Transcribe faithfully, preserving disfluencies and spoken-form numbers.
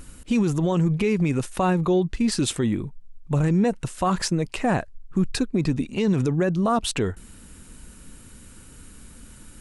He was the one who gave me the five gold pieces for you. But I met the fox and the cat, who took me to the Inn of the Red Lobster.